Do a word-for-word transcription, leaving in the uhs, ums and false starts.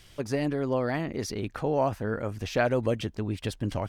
Alexander Laurent is a co-author of The Shadow Budget that we've just been talking